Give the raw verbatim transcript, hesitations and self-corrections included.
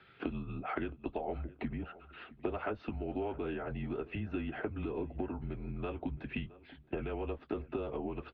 في الحاجات بتعمق كبير. فانا حاسس الموضوع ده يعني يبقى فيه زي حمل اكبر من اللي انا كنت فيه، يعني وانا في ثالثه او انا في